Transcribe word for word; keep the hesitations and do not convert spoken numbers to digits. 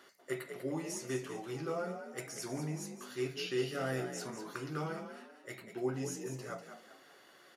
Ekbruis veturiloj, eksonis preĝejaj sonoriloj, ekbolis inter.